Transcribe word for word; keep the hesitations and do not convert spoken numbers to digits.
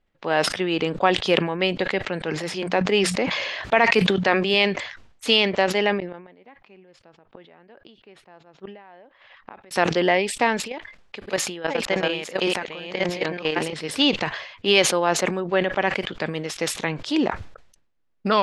pueda escribir en cualquier momento que de pronto él se sienta triste, para que tú también sientas de la misma manera que lo estás apoyando y que estás a su lado, a pesar de la distancia, que pues sí vas a tener esa contención que él necesita, y eso va a ser muy bueno para que tú también estés tranquila. No,